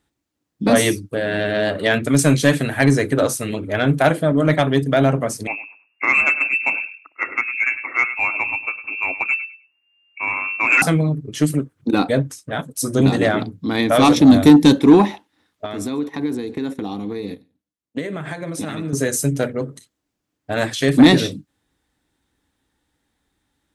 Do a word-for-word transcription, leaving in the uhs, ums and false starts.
بس. طيب آه، يعني انت مثلا شايف ان حاجه زي كده اصلا ممكن، يعني انت عارف انا بقول لك عربيتي بقى لها اربع سنين. مثلا ممكن تشوف ال- لا بجد يعني تصدمني لا ليه يا لا لا، عم؟ ما انت عاوز ينفعش انك ابقى انت تروح آه. تزود حاجة زي كده في العربية يعني. ليه؟ ما حاجه مثلا عامله يعني زي السنتر لوك، انا شايفها كده. ماشي.